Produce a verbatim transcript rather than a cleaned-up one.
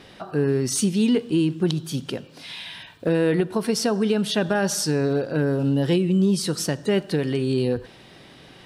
euh, civile et politique. Euh, le professeur William Schabas euh, euh, réunit sur sa tête les...